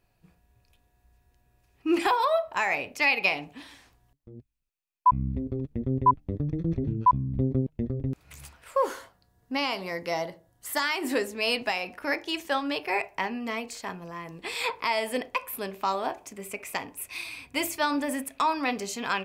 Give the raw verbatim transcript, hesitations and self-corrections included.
No? All right, try it again. Whew. Man, you're good. Signs was made by quirky filmmaker M. Night Shyamalan as an excellent follow-up to The Sixth Sense. This film does its own rendition on